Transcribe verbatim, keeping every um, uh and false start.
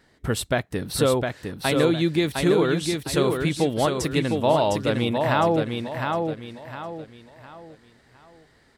perspective. So, perspective. so I know you give tours, you give tours so if people want so to get involved, I mean, how, I mean, how, I mean, how,